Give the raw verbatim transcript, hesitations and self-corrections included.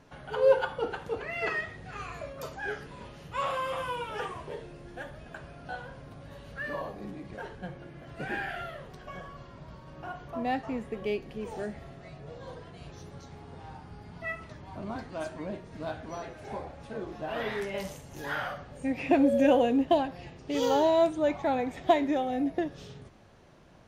Matthew's the gatekeeper. I like that right, that right foot too. That. Oh yes. Yeah. Here comes Dylan. He loves electronics. Hi, Dylan.